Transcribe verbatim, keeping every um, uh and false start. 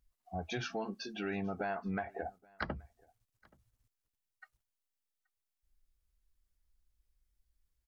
I just want to dream about Mecca.